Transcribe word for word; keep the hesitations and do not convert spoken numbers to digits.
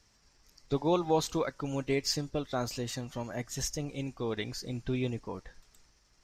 The goal was to accommodate simple translation from existing encodings into Unicode.